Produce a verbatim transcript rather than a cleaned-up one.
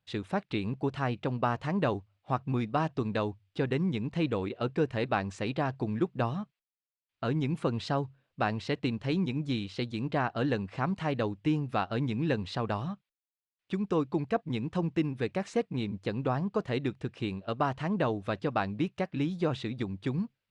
sự phát triển của thai trong ba tháng đầu, hoặc mười ba tuần đầu, cho đến những thay đổi ở cơ thể bạn xảy ra cùng lúc đó. Ở những phần sau, bạn sẽ tìm thấy những gì sẽ diễn ra ở lần khám thai đầu tiên và ở những lần sau đó. Chúng tôi cung cấp những thông tin về các xét nghiệm chẩn đoán có thể được thực hiện ở ba tháng đầu và cho bạn biết các lý do sử dụng chúng,